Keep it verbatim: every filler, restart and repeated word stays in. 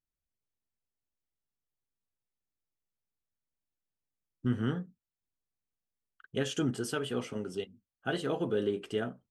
Mhm. Ja, stimmt, das habe ich auch schon gesehen. Hatte ich auch überlegt, ja.